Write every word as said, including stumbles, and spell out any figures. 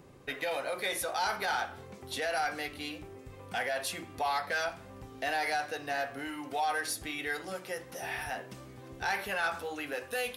Going. Okay, so I've got Jedi Mickey, I got Chewbacca, and I got the Naboo water speeder. Look at that. I cannot believe it. Thank